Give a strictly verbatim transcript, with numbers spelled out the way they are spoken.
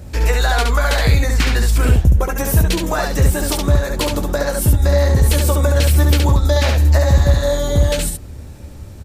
There's a lot of murder in this industry, but I can say too much. They say so many go to bed as a man. They say so many sleeping with men.